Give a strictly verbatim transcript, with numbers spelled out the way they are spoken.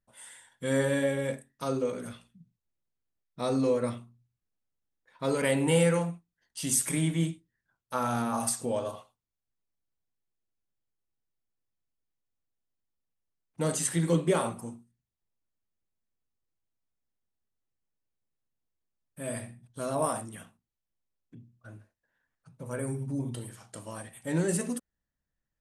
Eh, allora, allora, allora è nero, ci scrivi a, a scuola. No, ci scrivi col bianco. Eh, la lavagna. Guarda, mi hai fatto fare un punto, mi hai fatto fare. E non hai saputo